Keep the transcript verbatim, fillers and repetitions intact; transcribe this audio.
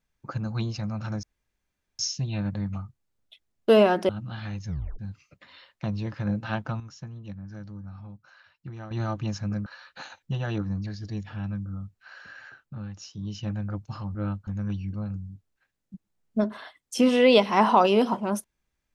可能会影响到他的事业的，对吗？对呀，对。啊，那还怎么？感觉可能他刚升一点的热度，然后又要又要变成那个，又要有人就是对他那个，呃，起一些那个不好的那个舆论。那其实也还好，因为好像